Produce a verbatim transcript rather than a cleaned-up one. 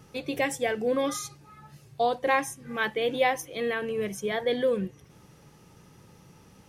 políticas y algunos otras materias en la Universidad de Lund.